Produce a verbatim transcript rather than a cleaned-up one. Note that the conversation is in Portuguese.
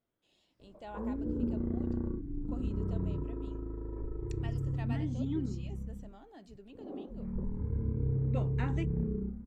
Então acaba que fica muito corrido também pra mim. Mas você trabalha Imagino. todos os dias da semana? De domingo a domingo? Bom, as